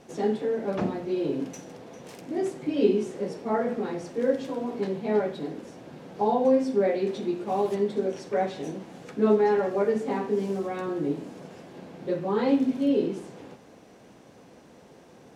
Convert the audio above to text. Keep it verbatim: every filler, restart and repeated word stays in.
Center of my being. This peace is part of my spiritual inheritance, always ready to be called into expression, no matter what is happening around me. Divine peace